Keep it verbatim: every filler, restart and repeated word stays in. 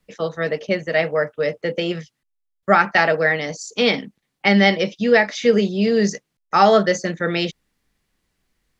grateful for the kids that I've worked with, that they've brought that awareness in. And then if you actually use all of this information